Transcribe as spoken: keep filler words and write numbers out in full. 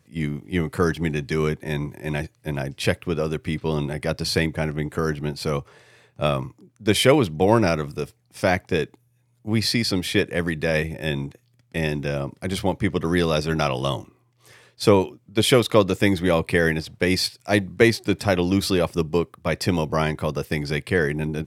you you encouraged me to do it, and and I and I checked with other people, and I got the same kind of encouragement. So um, the show was born out of the fact that we see some shit every day, and and um, I just want people to realize they're not alone. So the show's called The Things We All Carry, and it's based, I based the title loosely off the book by Tim O'Brien called The Things They Carried. And the,